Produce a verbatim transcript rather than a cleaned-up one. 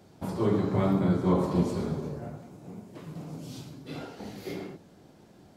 Αυτό και πάλι να εδώ αυτό θέλετε.